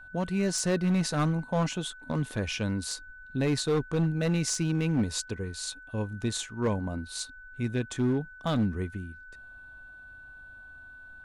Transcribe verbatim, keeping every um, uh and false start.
What he has said in his unconscious confessions lays open many seeming mysteries of this romance, hitherto unrevealed.